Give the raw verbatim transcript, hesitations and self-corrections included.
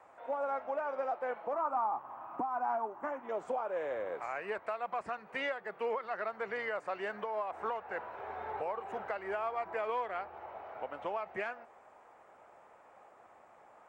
Cuadrangular de la temporada para Eugenio Suárez. Ahí está la pasantía que tuvo en las Grandes Ligas, saliendo a flote por su calidad bateadora. Comenzó bateando.